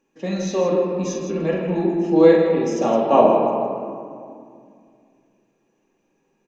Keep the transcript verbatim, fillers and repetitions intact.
defensor y su primer club fue el São Paulo.